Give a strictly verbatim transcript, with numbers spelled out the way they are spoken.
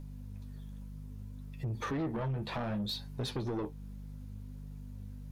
In pre-Roman times, this was the location